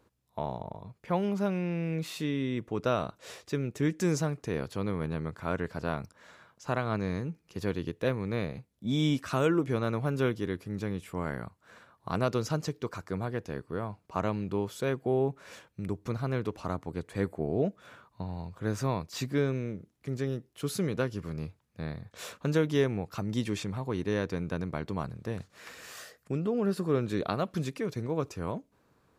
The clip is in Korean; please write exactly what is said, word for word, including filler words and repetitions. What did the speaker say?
어, 평상시보다 좀 들뜬 상태예요. 저는 왜냐면 가을을 가장 사랑하는 계절이기 때문에 이 가을로 변하는 환절기를 굉장히 좋아해요. 안 하던 산책도 가끔 하게 되고요. 바람도 쐬고 높은 하늘도 바라보게 되고 어, 그래서 지금 굉장히 좋습니다, 기분이. 네. 환절기에 뭐 감기 조심하고 이래야 된다는 말도 많은데 운동을 해서 그런지 안 아픈 지 꽤 된 것 같아요.